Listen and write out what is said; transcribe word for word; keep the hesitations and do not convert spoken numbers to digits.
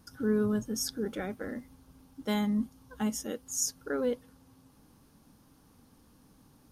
screw with a screwdriver. Then I said, "Screw it."